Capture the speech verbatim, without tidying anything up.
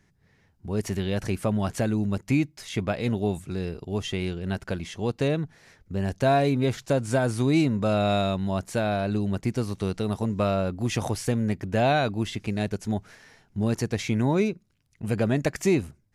מועצת עיריית חיפה מועצה לעומתית, שבה אין רוב לראש העיר עינת קליש רותם. בינתיים יש קצת זעזועים במועצה הלעומתית הזאת, או יותר נכון בגוש החוסם נגדה, הגוש שכינה את עצמו מועצת השינוי, וגם אין תקציב.